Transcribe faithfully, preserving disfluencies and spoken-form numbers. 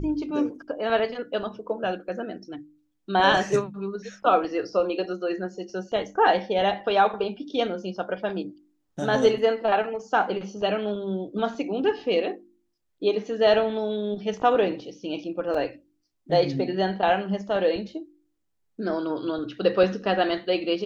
Sim, tipo, na verdade eu não fui convidada pro casamento, né? Mas eu vi os stories, eu sou amiga dos dois nas redes sociais. Claro que era, foi algo bem pequeno, assim, só pra família. Mas eles entraram no eles fizeram num, numa segunda-feira e eles fizeram num restaurante, assim, aqui em Porto Alegre. Daí, uhum. tipo, eles entraram no restaurante, no, no, no, tipo, depois do casamento da igreja,